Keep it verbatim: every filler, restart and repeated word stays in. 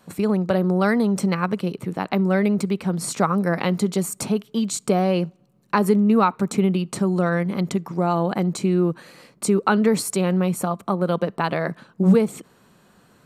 feeling, but I'm learning to navigate through that. I'm learning to become stronger and to just take each day as a new opportunity to learn and to grow and to, to understand myself a little bit better with